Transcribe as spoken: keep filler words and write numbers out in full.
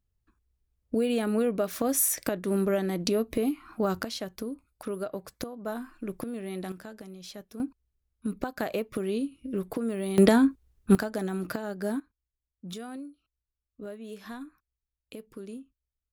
William Wilberforce Kadumbura na Diope wakashatu kuruga October lukumi rwenda nkaaga n'eshatu mpaka April lukumi rwenda nkaaga na mukaaga. John Babiha April